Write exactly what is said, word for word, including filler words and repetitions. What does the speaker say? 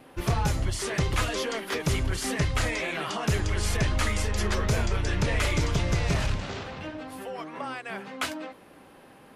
five percent pleasure, fifty percent pain, one hundred percent reason to remember the name. Fort Minor.